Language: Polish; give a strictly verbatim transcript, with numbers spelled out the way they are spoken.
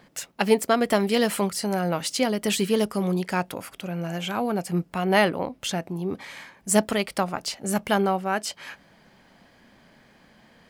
A więc mamy tam wiele funkcjonalności, ale też i wiele komunikatów, które należało na tym panelu przed nim zaprojektować, zaplanować.